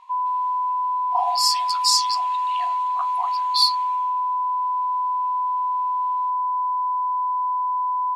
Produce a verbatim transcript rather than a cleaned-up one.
All scenes of Cecil and Nia are poisonous.